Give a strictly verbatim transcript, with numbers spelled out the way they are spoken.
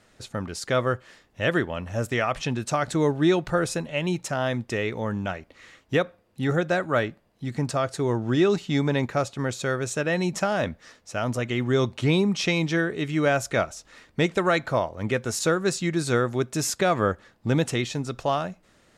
From Discover, everyone has the option to talk to a real person anytime, day or night. Yep, you heard that right. You can talk to a real human in customer service at any time. Sounds like a real game changer if you ask us. Make the right call and get the service you deserve with Discover. Limitations apply.